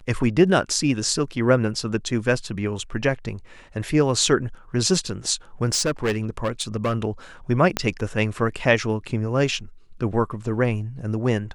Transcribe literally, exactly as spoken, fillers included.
If we did not see the silky remnants of the two vestibules projecting and feel a certain resistance when separating the parts of the bundle, we might take the thing for a casual accumulation, the work of the rain and the wind.